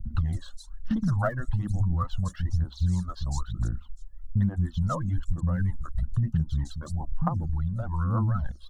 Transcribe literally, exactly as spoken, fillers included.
case, she can write or cable to us when she has seen the solicitors, and it is no use providing for contingencies that will probably never arise.